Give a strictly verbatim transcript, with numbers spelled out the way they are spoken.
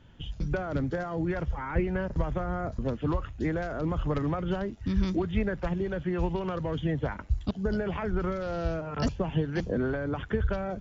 الدار نتاعو ويرفع عينه بعثها في الوقت الى المخبر المرجعي وتجينا التحليله في غضون أربعة وعشرين ساعه. بالنسبه للحجر الصحي الحقيقه